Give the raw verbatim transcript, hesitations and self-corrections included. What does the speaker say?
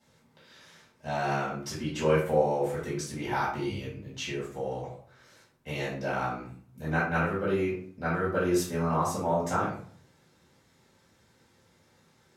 um, to be joyful, for things to be happy and, and cheerful. And um, and not not everybody not everybody is feeling awesome all the time.